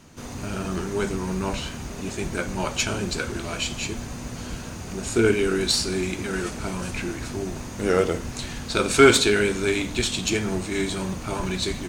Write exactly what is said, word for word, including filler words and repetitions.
um, and whether or not you think that might change that relationship. And the third area is the area of parliamentary reform. Yeah, I do. So the first area, the just your general views on the Parliament Executive